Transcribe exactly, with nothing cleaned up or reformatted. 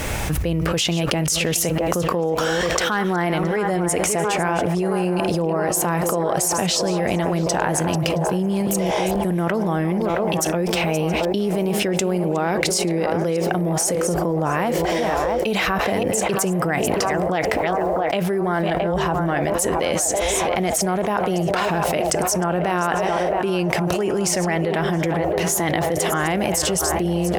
have been pushing against your cyclical timeline and rhythms, et cetera, viewing your cycle, especially your inner winter, as an inconvenience, you're not alone. It's okay. Even if you're doing work to live a more cyclical life, it happens. It's ingrained. Like, everyone will have moments of this. And it's not about being perfect. It's not about being completely surrendered one hundred percent of the time. It's just being